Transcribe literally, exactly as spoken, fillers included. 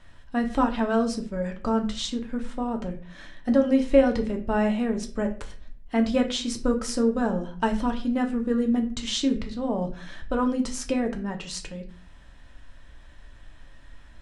I thought how Elzevir had gone to shoot her father, and only failed of it by a hair's breadth. And yet she spoke so well, I thought he never really meant to shoot at all, but only to scare the magistrate.